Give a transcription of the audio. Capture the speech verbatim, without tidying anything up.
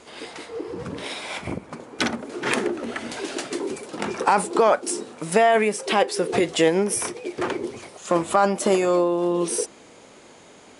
I've got various types of pigeons, from fantails